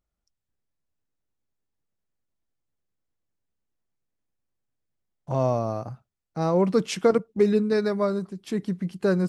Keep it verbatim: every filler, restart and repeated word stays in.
Aa. Ha, orada çıkarıp belinden emaneti çekip iki tane